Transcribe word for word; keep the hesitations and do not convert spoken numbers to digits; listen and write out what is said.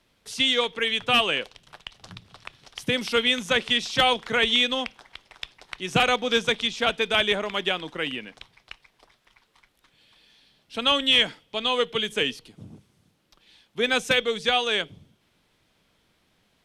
Всі його привітали з тим, що він захищав країну і зараз буде захищати далі громадян України. Шановні панове поліцейські, ви на себе взяли